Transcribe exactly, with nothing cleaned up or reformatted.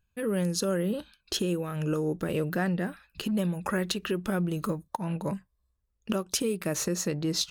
Rwenzori tye i wang lobo pa Uganda ki Democratic Republic of Congo dok tye i Kasese District.